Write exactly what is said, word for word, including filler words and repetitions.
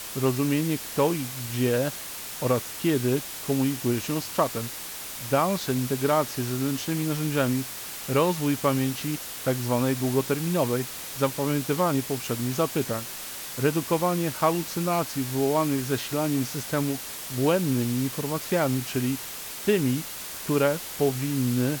rozumienie kto i gdzie oraz kiedy komunikuje się z czatem, dalsze integracje z zewnętrznymi narzędziami, rozwój pamięci tzw. długoterminowej, zapamiętywanie poprzednich zapytań, redukowanie halucynacji wywołanych zasilaniem systemu błędnymi informacjami, czyli tymi, które powinny